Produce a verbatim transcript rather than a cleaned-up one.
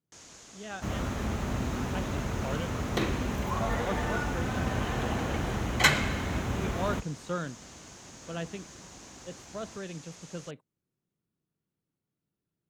Yeah, and I think part of our frustration is like we are concerned, but I think it's frustrating just because like